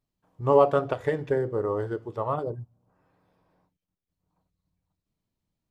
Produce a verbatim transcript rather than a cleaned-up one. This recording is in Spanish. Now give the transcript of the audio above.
No va tanta gente, pero es de puta madre.